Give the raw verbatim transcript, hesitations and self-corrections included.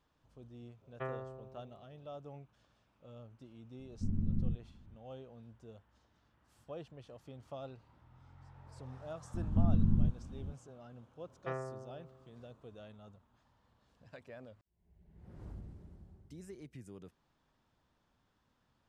für die nette, spontane Einladung. Äh, die Idee ist natürlich neu und äh, freue ich mich auf jeden Fall, zum ersten Mal meines Lebens in einem Podcast zu sein. Vielen Dank für die Einladung. Ja, gerne. Diese Episode